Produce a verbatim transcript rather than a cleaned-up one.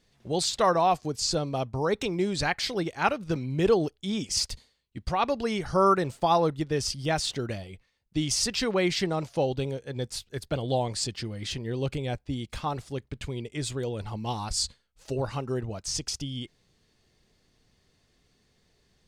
We'll start off with some uh, breaking news actually out of the Middle East. You probably heard and followed this yesterday. The situation unfolding, and it's it's been a long situation. You're looking at the conflict between Israel and Hamas. four hundred, what, sixty